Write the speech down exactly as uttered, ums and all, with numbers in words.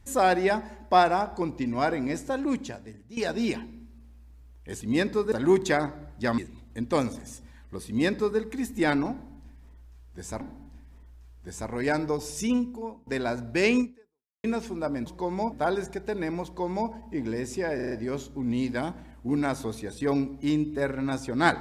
necesaria para continuar en esta lucha del día a día. El cimiento de la lucha ya mismo. Entonces, los cimientos del cristiano, desarrollando cinco de las veinte doctrinas fundamentales como tales que tenemos como Iglesia de Dios Unida, una asociación internacional.